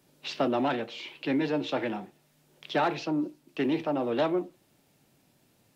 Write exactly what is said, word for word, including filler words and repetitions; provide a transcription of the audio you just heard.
στα νταμάρια τους και εμείς δεν τους αφήναμε. Και άρχισαν τη νύχτα να δουλεύουν